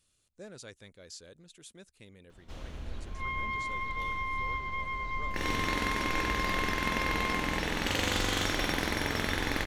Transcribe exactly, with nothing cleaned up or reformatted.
Then, as I think I said, Mister Smith came in every morning and has a tremendous outpouring of Florida water and rum.